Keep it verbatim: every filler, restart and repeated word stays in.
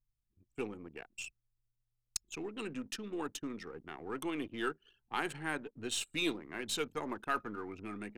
fill in the gaps. So we're going to do two more tunes right now. We're going to hear, I've Had This Feeling. I had said Thelma Carpenter was going to make